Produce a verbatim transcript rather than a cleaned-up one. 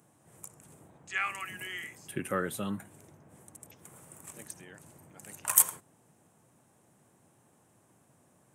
Down on your knees. Two targets on. Thanks, dear. I think he